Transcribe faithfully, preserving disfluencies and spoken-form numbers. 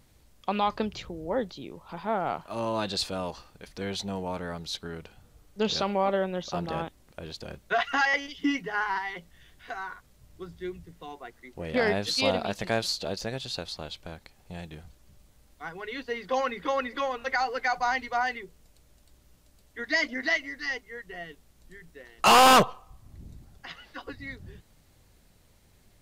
I'll knock him towards you. Haha. Oh, I just fell. If there's no water, I'm screwed. There's yep. some water and there's some I'm not. Dead. I just died. He died. Was doomed to fall by creepers. Wait, Here, I have sla I think I have. I think I just have slash back. Yeah, I do. Alright, when you say he's going, he's going, he's going. Look out! Look out behind you! Behind you! You're dead! You're dead! You're dead! You're dead! You're dead! Oh! I told you.